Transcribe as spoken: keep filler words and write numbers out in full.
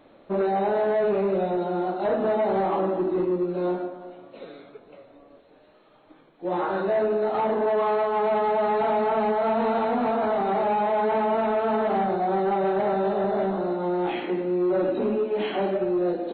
يا أبا عبد الله وعلى الأرواح التي حلت